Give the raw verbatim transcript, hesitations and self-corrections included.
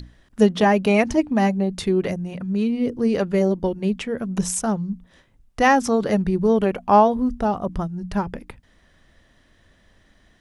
The gigantic magnitude and the immediately available nature of the sum dazzled and bewildered all who thought upon the topic.